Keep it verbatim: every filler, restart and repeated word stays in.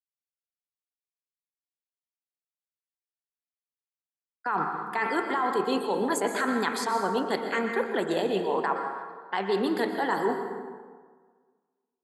Không, càng ướp lâu thì vi khuẩn nó sẽ thâm nhập sâu vào miếng thịt, ăn rất là dễ bị ngộ độc. Tại vì miếng thịt đó là hữu